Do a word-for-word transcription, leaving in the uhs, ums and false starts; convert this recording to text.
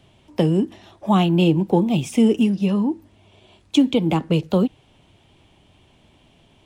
tử hoài niệm của ngày xưa yêu dấu. Chương trình đặc biệt tối